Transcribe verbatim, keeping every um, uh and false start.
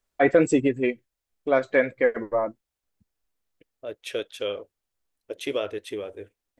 Python सीखी थी class tenth के बाद। अच्छा अच्छा। अच्छी बात है, अच्छी बात है।